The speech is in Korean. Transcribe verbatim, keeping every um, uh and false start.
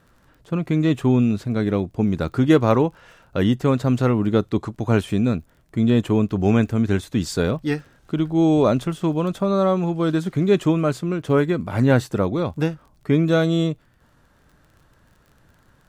저는 굉장히 좋은 생각이라고 봅니다. 그게 바로 이태원 참사를 우리가 또 극복할 수 있는 굉장히 좋은 또 모멘텀이 될 수도 있어요. 예. 그리고 안철수 후보는 천하람 후보에 대해서 굉장히 좋은 말씀을 저에게 많이 하시더라고요. 네. 굉장히